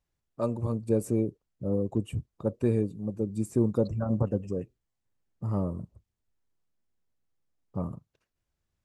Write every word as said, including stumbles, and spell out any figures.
अंग भंग जैसे अ, कुछ करते हैं, मतलब जिससे उनका ध्यान भटक जाए। हाँ। हाँ।